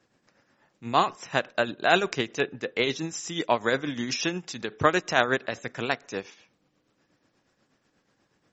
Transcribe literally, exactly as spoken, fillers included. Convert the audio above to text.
Marx had allocated the agency of revolution to the proletariat as a collective.